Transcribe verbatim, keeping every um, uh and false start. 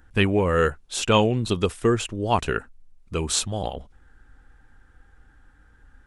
They were stones of the first water, though small.